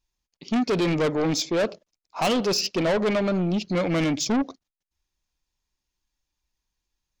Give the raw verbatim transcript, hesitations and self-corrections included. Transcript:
hinter den Waggons fährt, handelt es sich genau genommen nicht mehr um einen Zug,